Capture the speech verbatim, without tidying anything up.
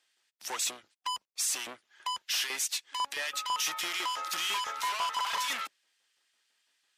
восемь, семь, шесть, пять, четыре, три, два, один.